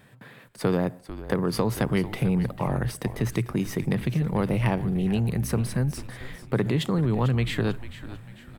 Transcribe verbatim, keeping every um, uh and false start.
so that the results that we obtain are statistically significant or they have meaning in some sense. But additionally, we want to make sure that